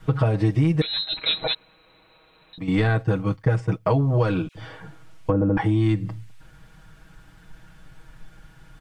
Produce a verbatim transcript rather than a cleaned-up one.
حلقة جديدة بيات البودكاست الأول والوحيد